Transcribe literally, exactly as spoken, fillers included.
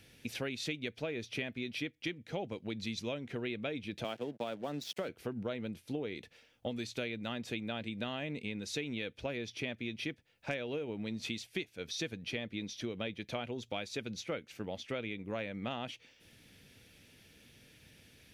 Three Senior Players Championship, Jim Colbert wins his lone career major title by one stroke from Raymond Floyd. On this day in nineteen ninety-nine, in the Senior Players Championship, Hale Irwin wins his fifth of seven Champions Tour major titles by seven strokes from Australian Graham Marsh.